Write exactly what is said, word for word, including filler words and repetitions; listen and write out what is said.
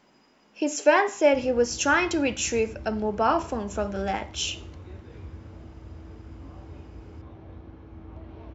His friends said he was trying to retrieve a mobile phone from the ledge.